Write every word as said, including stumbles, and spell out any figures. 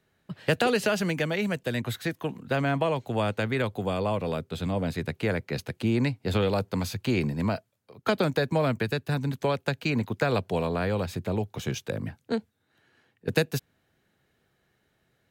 Ja tämä oli se asia, minkä mä ihmettelin, koska sitten kun tämä meidän valokuvaaja tai videokuvaaja Laura laittoi sen oven siitä kielekkeestä kiinni, ja se oli laittamassa kiinni, niin mä katsoin teitä molempia, että ettehän te nyt voi laittaa kiinni, kun tällä puolella ei ole sitä lukkosysteemiä. Mm. Ja te ette